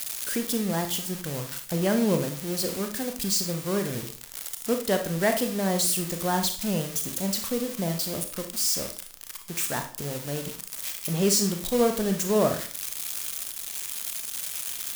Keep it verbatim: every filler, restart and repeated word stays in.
creaking latch of the door, a young woman who was at work on a piece of embroidery looked up and recognized through the glass panes the antiquated mantle of purple silk which wrapped the old lady, and hastened to pull open a drawer